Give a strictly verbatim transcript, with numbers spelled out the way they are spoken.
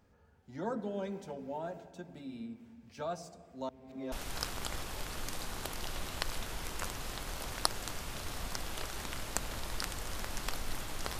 You're going to want to be just like him.